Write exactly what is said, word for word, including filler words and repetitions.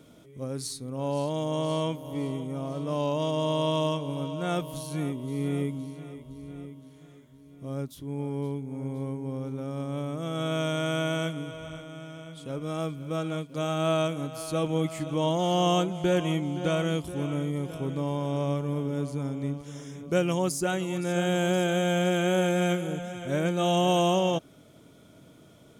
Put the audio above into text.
وإسرافي على نفسي وأتوب إليك. شب اول قد سبکبال بریم در خونه خدا رو بزنیم. بالحسین الی